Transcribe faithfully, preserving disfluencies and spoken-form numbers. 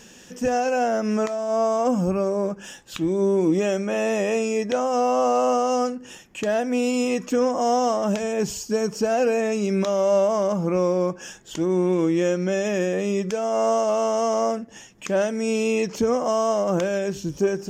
ترم راه رو سوی میدان، کمی تو آهسته تر ای ماه رو سوی میدان، کمی تو آهسته تر